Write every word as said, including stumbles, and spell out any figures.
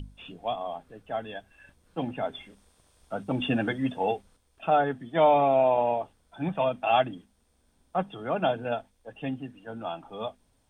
喜欢啊，在家里种下去，啊，种起那个芋头，它比较很少打理，它主要呢是天气比较暖和，